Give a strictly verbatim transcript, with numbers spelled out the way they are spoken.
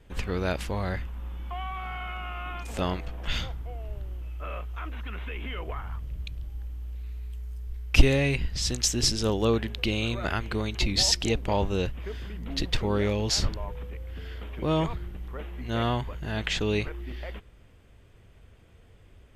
Throw that far. Thump. Uh, I'm just gonna stay here a while. Okay, since this is a loaded game, I'm going to skip all the tutorials. Well, no, actually.